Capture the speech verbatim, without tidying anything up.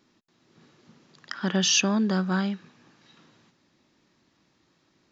хорошо давай